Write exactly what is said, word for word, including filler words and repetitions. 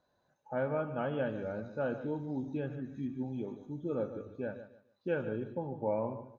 台湾男演员在多部电视剧中有出色的表现，现为凤凰